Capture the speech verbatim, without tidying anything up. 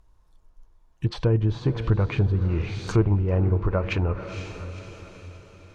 It stages six productions a year, including the annual production of